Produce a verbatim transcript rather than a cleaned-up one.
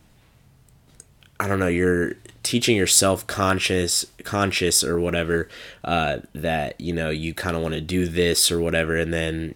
I don't know, you're teaching yourself conscious, conscious or whatever, uh, that, you know, you kind of want to do this or whatever. And then